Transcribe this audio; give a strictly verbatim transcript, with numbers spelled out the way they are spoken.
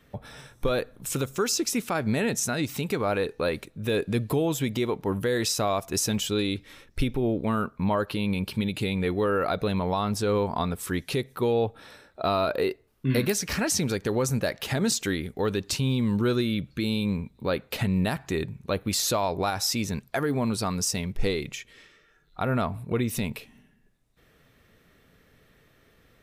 But for the first sixty-five minutes, now you think about it, like the, the goals we gave up were very soft. Essentially, people weren't marking and communicating. They were, I blame Alonso on the free kick goal. Uh, it, mm-hmm. I guess it kind of seems like there wasn't that chemistry or the team really being like connected like we saw last season. Everyone was on the same page. I don't know. What do you think?